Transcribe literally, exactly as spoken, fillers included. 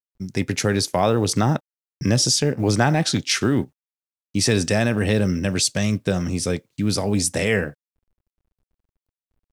they portrayed his father was not necessary, was not actually true. He said his dad never hit him, never spanked him. He's like, he was always there.